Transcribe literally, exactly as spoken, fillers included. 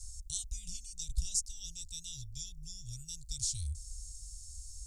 આ પેઢીની દરખાસ્તો અને તેના ઉદ્યોગનું વર્ણન કરશે.